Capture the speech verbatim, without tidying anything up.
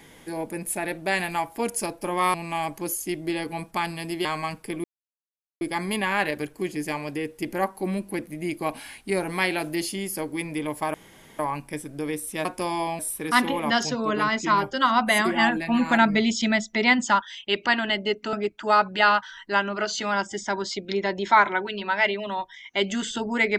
Devo pensare bene, no, forse ho trovato un possibile compagno di via, ma anche lui camminare, per cui ci siamo detti, però comunque ti dico, io ormai l'ho deciso, quindi lo farò anche se dovessi essere Anche sola, da appunto sola, continuo esatto. No, vabbè, è sì, un- a è comunque una allenarmi. bellissima esperienza e poi non è detto che tu abbia l'anno prossimo la stessa possibilità di farla, quindi magari uno è giusto pure che